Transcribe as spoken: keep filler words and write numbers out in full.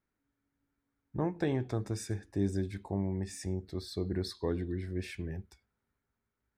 Não tenho tanta certeza de como me sinto sobre os códigos de vestimenta.